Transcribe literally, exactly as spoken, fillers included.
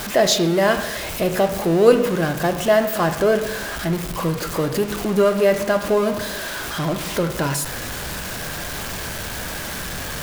आशिल्ल्या एका खोल बुराकांतल्यान फातर आनी खतखतीत उदक येता पळोवन हांव तटास